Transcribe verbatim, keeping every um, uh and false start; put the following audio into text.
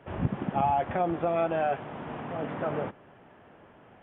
Uh, comes on, uh,